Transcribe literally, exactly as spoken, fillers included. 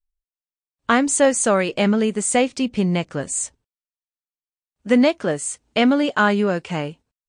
I'm so sorry, Emily. The safety pin necklace. The necklace. Emily, are you okay?